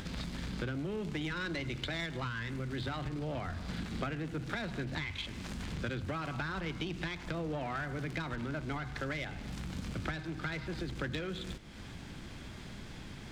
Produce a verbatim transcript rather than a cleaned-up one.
that a move beyond a declared line would result in war. But it is the President's action that has brought about a de facto war with the government of North Korea. The present crisis is produced